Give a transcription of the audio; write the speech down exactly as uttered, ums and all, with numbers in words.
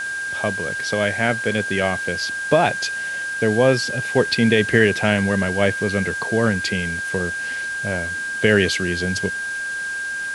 public. So I have been at the office, but there was a fourteen day period of time where my wife was under quarantine for uh, various reasons.